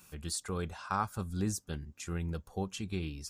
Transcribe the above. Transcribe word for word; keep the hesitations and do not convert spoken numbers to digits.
destroyed half of Lisbon during the Portuguese